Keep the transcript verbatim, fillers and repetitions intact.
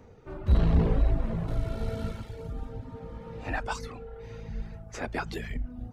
Il y en a partout. C'est à perte de vue.